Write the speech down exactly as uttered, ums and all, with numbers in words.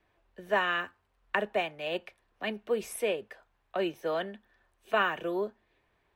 dda arbennig, mae'n bwysig, oeddwn, farw,